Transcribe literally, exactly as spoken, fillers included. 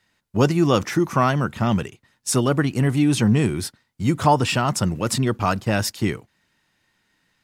Whether you love true crime or comedy, celebrity interviews or news, you call the shots on what's in your podcast queue.